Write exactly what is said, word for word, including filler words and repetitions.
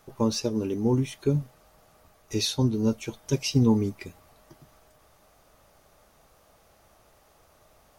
concernent les mollusques et sont de nature taxinomique.